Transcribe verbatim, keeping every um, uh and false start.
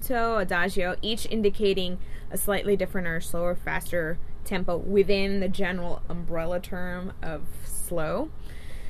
adagio, each indicating a slightly different or slower, faster tempo within the general umbrella term of slow.